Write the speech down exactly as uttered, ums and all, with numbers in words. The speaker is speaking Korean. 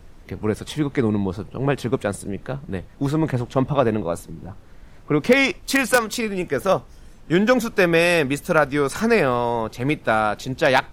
이렇게 물에서 즐겁게 노는 모습 정말 즐겁지 않습니까? 네, 웃음은 계속 전파가 되는 것 같습니다. 그리고 케이 칠삼칠이님께서 윤정수 때문에 미스터 라디오 사네요. 재밌다. 진짜 약